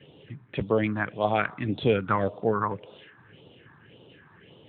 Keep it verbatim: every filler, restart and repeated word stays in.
to bring that light into a dark world.